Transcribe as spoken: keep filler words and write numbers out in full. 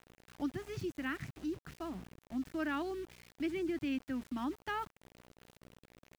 Und das ist uns recht eingefahren. Und vor allem, wir sind ja dort auf Manta.